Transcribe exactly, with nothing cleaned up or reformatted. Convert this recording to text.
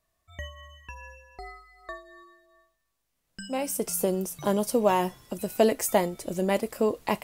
Most citizens are not aware of the full extent of the medical, economic